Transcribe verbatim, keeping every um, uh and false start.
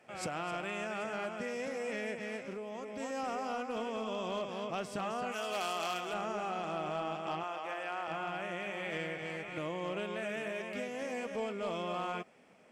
सारियां दे रोंदियां नो हसाण वाला आ गया है, नूर लेके बोलो आ